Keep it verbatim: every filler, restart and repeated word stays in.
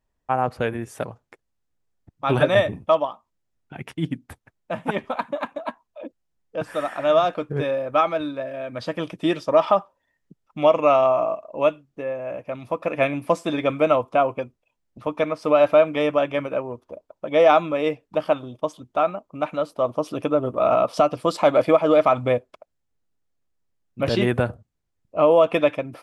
العب صيادين السمك. مع الله البنات ينور. طبعا. اكيد. ايوه. يس، انا أنا بقى كنت بعمل مشاكل كتير صراحه. مره واد كان مفكر، كان المفصل اللي جنبنا وبتاع وكده، مفكر نفسه بقى فاهم، جاي بقى جامد قوي وبتاع، فجاي يا عم ايه، دخل الفصل بتاعنا. كنا احنا اصلا الفصل كده بيبقى في ساعه الفسحه يبقى في واحد واقف على الباب. ده ليه ماشي. ده؟ هو كده كان